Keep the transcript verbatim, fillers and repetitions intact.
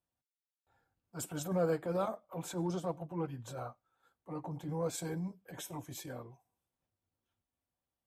Després d'una dècada, el seu ús es va popularitzar, però continua sent extraoficial.